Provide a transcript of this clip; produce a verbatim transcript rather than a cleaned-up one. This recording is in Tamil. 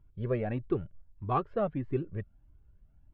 இவை அனைத்தும் பாக்ஸ் ஆபீஸில் வெற்றி